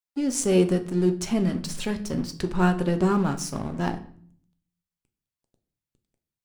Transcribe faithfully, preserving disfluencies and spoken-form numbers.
You say that the lieutenant threatened to Padre Damaso that